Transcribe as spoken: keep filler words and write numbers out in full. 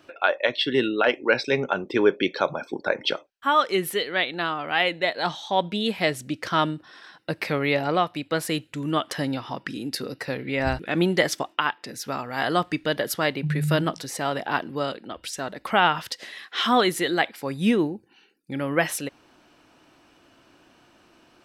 I actually like wrestling until it became my full-time job. How is it right now, right, that a hobby has become a career? A lot of people say do not turn your hobby into a career. I mean, that's for art as well, right? A lot of people, that's why they prefer not to sell their artwork, not to sell their craft. How is it like for you, you know, wrestling?